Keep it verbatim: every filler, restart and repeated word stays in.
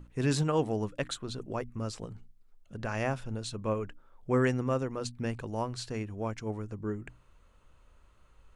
It is an oval of exquisite white muslin, a diaphanous abode wherein the mother must make a long stay to watch over the brood.